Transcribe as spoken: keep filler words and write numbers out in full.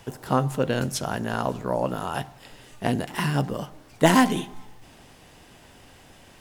With confidence I now draw nigh, and Abba, Daddy,